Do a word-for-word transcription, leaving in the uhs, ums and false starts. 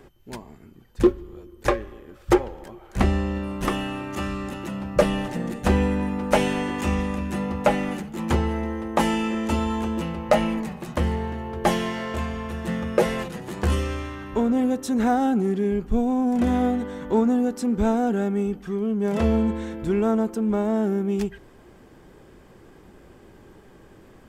One, two, three, four. 오늘 같은 하늘을 보면, 오늘 같은 바람이 불면 눌러놨던 마음이